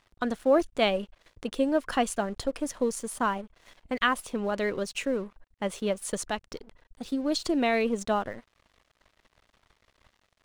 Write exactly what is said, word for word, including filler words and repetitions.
On the fourth day, the king of Khaistan took his host aside and asked him whether it was true, as he had suspected, that he wished to marry his daughter.